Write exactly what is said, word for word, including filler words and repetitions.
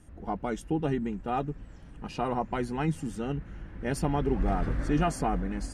o rapaz todo arrebentado. Acharam o rapaz lá em Suzano essa madrugada. Vocês já sabem, né?